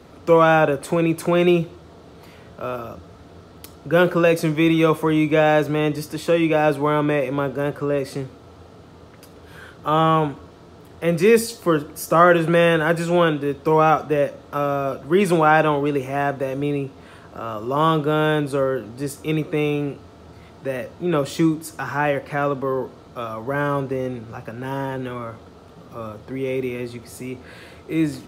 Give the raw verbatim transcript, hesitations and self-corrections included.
throw out a twenty twenty uh, gun collection video for you guys, man, just to show you guys where I'm at in my gun collection. Um, and just for starters, man, I just wanted to throw out that uh, reason why I don't really have that many uh, long guns or just anything that, you know, shoots a higher caliber uh, round than like a nine or uh, three eighty, as you can see, is